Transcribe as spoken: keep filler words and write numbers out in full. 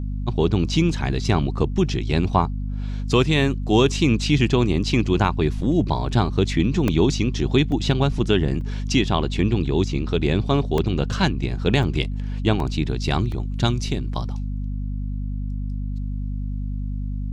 活动精彩的项目可不止烟花。昨天，国庆七十周年庆祝大会服务保障和群众游行指挥部相关负责人介绍了群众游行和联欢活动的看点和亮点。央广记者蒋勇、张倩报道。